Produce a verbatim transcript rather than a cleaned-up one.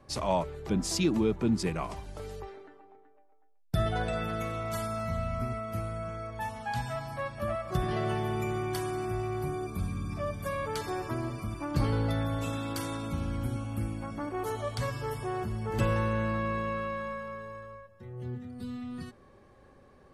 s a punt co punt z a.